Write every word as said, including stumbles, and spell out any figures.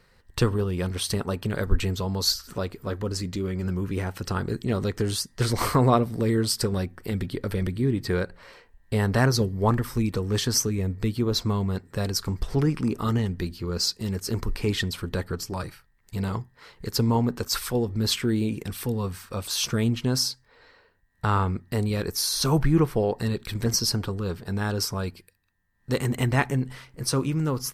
to really understand, like, you know, Edward James almost like, like, what is he doing in the movie half the time? It, you know, like there's, there's a lot of layers to like ambigu- of ambiguity to it. And that is a wonderfully, deliciously ambiguous moment that is completely unambiguous in its implications for Deckard's life. You know, it's a moment that's full of mystery and full of, of strangeness. Um, and yet it's so beautiful and it convinces him to live. And that is like, the, and, and that, and, and so even though it's